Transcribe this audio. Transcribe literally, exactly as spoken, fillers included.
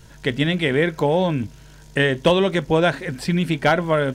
que tienen que ver con eh, todo lo que pueda significar